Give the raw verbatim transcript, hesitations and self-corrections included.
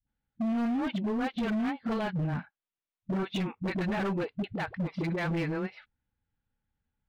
Но ночь была черна и холодна. Впрочем, эта дорога и так навсегда врезалась